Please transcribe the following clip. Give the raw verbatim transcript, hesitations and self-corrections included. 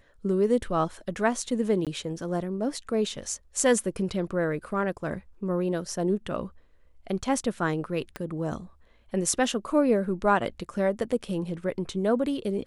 Louis the Twelfth addressed to the Venetians a letter most gracious, says the contemporary chronicler Marino Sanuto, and testifying great goodwill, and the special courier who brought it declared that the king had written to nobody in